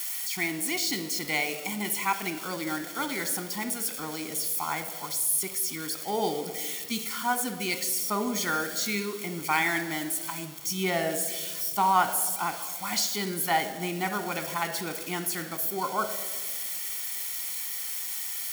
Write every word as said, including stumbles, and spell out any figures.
transition today, and it's happening earlier and earlier, sometimes as early as five or six years old, because of the exposure to environments, ideas, thoughts, uh, questions that they never would have had to have answered before, or